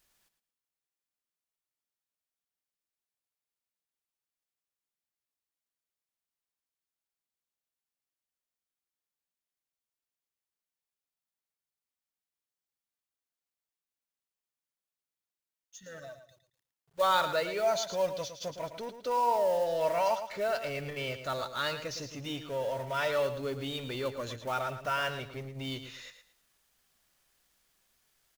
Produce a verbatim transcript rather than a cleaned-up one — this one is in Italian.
Certo. Guarda, io ascolto soprattutto rock e metal, anche se ti dico, ormai ho due bimbe, io ho quasi quaranta anni, quindi